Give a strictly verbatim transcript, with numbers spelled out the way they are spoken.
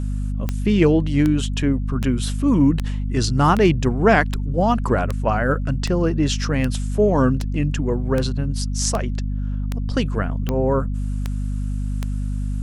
A field used to produce food is not a direct want gratifier until it is transformed into a residence site, a playground, or